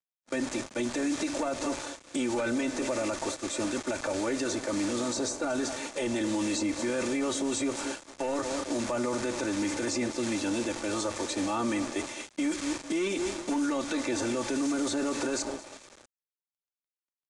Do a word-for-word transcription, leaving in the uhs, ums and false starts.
veinte veinticuatro, igualmente para la construcción de placahuellas y caminos ancestrales en el municipio de Río Sucio por un valor de tres mil trescientos millones de pesos aproximadamente. Y, y un lote que es el lote número cero tres,